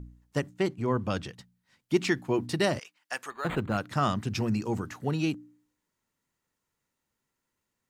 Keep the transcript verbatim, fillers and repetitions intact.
that fit your budget. Get your quote today at Progressive dot com to join the over twenty-eight